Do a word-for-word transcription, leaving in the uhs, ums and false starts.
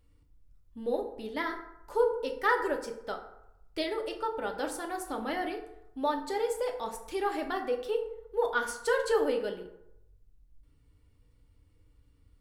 ମୋ ପିଲା ଖୁବ୍ ଏକାଗ୍ରଚିତ୍ତ, ତେଣୁ ଏକ ପ୍ରଦର୍ଶନ ସମୟରେ ମଞ୍ଚରେ ସେ ଅସ୍ଥିର ହେବା ଦେଖି ମୁଁ ଆଶ୍ଚର୍ଯ୍ୟ ହୋଇଗଲି।